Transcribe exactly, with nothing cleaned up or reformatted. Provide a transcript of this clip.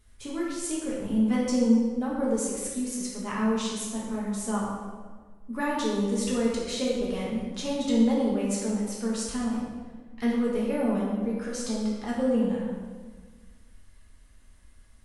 She worked secretly, inventing numberless excuses for the hours she spent by herself. Gradually, the story took shape again, changed in many ways from its first telling, and with the heroine rechristened Evelina.